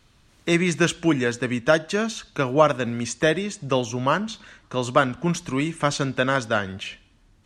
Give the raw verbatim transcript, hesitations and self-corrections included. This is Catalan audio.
He vist despulles d'habitatges que guarden misteris dels humans que els van construir fa centenars d'anys.